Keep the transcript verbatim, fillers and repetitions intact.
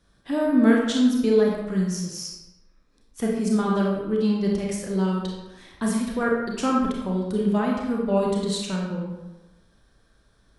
"Her merchants be like princes," said his mother, reading the text aloud, as if it were a trumpet call to invite her boy to the struggle.